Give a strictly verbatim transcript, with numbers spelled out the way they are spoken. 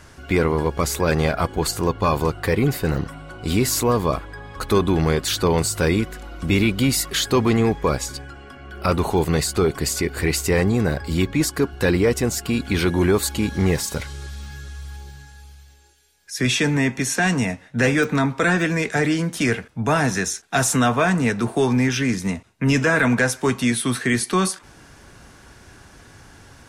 первого послания апостола Павла к Коринфянам есть слова: «Кто думает, что он стоит, берегись, чтобы не упасть». О духовной стойкости христианина епископ Тольяттинский и Жигулевский Нестор. Священное Писание дает нам правильный ориентир, базис, основание духовной жизни. Недаром Господь Иисус Христос